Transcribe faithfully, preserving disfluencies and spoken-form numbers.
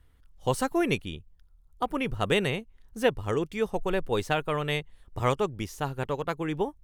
সঁচাকৈ নেকি? আপুনি ভাবেনে যে ভাৰতীয়সকলে পইচাৰ কাৰণে ভাৰতক বিশ্বাসঘাতকতা কৰিব?